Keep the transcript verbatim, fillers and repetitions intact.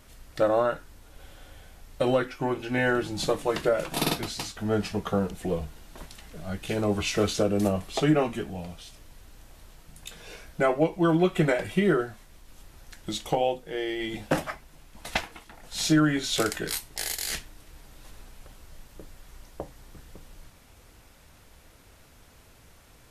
that aren't electrical engineers and stuff like that. This is conventional current flow. I can't overstress that enough, so you don't get lost. Now what we're looking at here is called a series circuit.